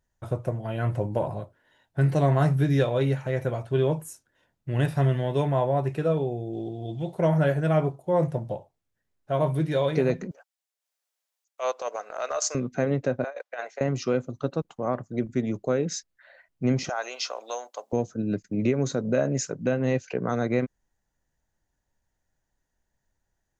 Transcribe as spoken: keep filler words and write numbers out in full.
خطة معينة نطبقها. فانت لو معاك فيديو او اي حاجة تبعتولي واتس، ونفهم الموضوع مع بعض كده، وبكرة واحنا رايحين نلعب الكورة نطبقه. تعرف فيديو او اي كده حاجة؟ كده. اه طبعا انا اصلا فاهمني انت فا- يعني فاهم شويه في الخطط واعرف اجيب فيديو كويس نمشي عليه ان شاء الله ونطبقه في ال- في الجيم، وصدقني صدقني هيفرق معانا جامد.